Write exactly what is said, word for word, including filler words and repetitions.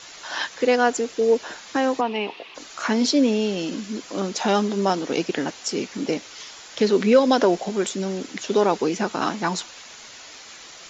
그래 가지고 하여간에 간신히 어 자연분만으로 아기를 낳지. 근데 계속 위험하다고 겁을 주는 주더라고 의사가 양수